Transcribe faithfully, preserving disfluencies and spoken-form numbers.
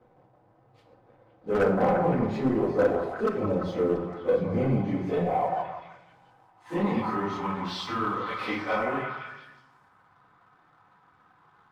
There are not only materials that will quicken and stir, but many do thin out. Thinning occurs when you stir a cake batter.